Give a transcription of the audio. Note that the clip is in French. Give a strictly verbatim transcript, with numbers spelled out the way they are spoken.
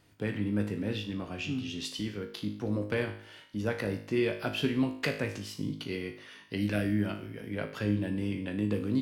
une hématémèse, une hémorragie mmh. digestive, qui pour mon père, Isaac, a été absolument cataclysmique et, et il a eu, un, après une année, une année d'agonie.